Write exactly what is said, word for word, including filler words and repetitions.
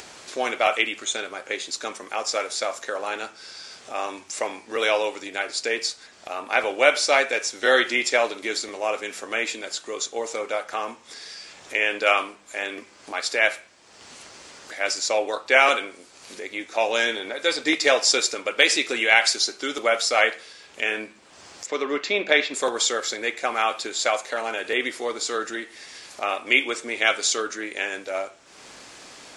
point, about eighty percent of my patients come from outside of South Carolina, um, from really all over the United States. Um, I have a website that's very detailed and gives them a lot of information. That's gross ortho dot com. And, um, and my staff has this all worked out, and they, you call in, and there's a detailed system. But basically, you access it through the website. And for the routine patient for resurfacing, they come out to South Carolina a day before the surgery, uh, meet with me, have the surgery, and uh,